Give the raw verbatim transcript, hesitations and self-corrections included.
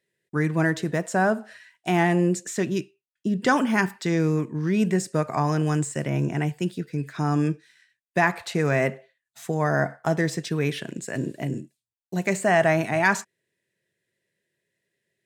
read one or two bits of. And so you you don't have to read this book all in one sitting. And I think you can come back to it for other situations. And and like I said, I, I asked